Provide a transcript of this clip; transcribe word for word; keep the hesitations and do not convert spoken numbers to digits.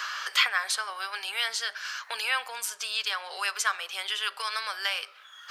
太难受了，我我宁愿是我宁愿工资低一点，我我也不想每天就是过那么累。